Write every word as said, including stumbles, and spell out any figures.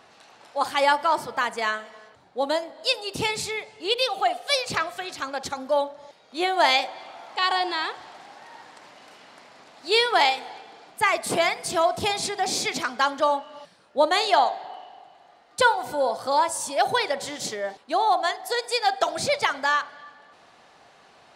我还要告诉大家，我们印尼天师一定会非常非常的成功，因为 karena 因为在全球天师的市场当中，我们有政府和协会的支持，有我们尊敬的董事长的